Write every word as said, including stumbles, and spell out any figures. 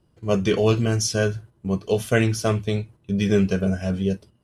But the old man said about offering something you didn't even have yet.